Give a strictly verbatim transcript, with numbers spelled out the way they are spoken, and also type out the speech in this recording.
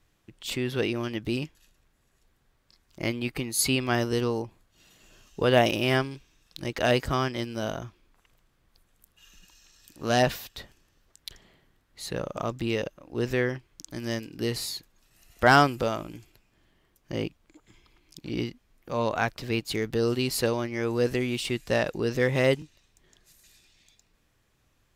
choose what you want to be. And you can see my little what I am like icon in the left. So I'll be a wither, and then this brown bone, like, it all activates your ability. So when you're a wither, you shoot that wither head.